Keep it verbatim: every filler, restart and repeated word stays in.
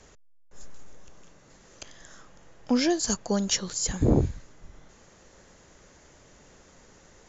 уже закончился